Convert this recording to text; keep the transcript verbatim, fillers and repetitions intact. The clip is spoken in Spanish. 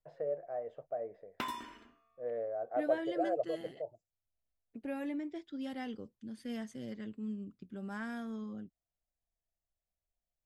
hacer a esos países? Eh, a, a cualquiera de los dos que Probablemente, escojas. probablemente estudiar algo, no sé, hacer algún diplomado,